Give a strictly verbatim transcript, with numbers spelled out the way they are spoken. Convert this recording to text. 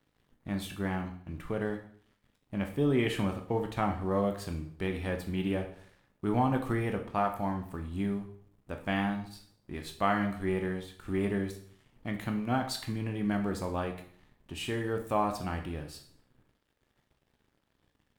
Instagram, and Twitter. In affiliation with Overtime Heroics and Big Heads Media, we want to create a platform for you, the fans, the aspiring creators, creators, and Canucks community members alike to share your thoughts and ideas.